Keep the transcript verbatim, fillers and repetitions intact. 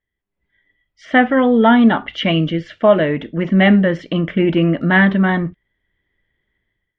Several line-up changes followed, with members including Madman